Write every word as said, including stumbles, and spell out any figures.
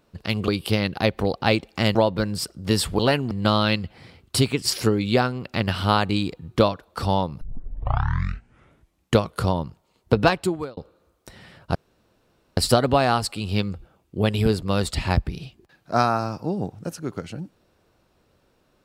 and weekend, April eighth, and Robins this weekend, nine. Tickets through young and hardy dot com. But back to Will. I started by asking him when he was most happy. Uh, oh, that's a good question.